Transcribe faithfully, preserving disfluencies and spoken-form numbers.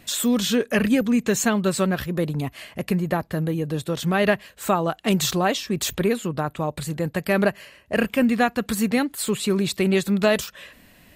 Surge a reabilitação da zona ribeirinha. A candidata Maia das Dores Meira fala em desleixo e desprezo da atual Presidente da Câmara. A recandidata Presidente, socialista Inês de Medeiros,